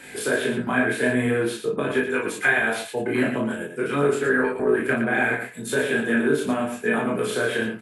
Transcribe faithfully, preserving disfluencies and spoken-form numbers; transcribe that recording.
session, my understanding is the budget that was passed will be implemented. There's another scenario where they come back in session at the end of this month, the omnibus session,